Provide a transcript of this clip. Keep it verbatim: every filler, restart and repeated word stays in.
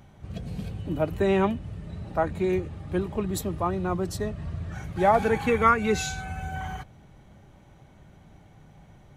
भरते हैं हम, ताकि बिल्कुल भी इसमें पानी ना बचे। याद रखिएगा ये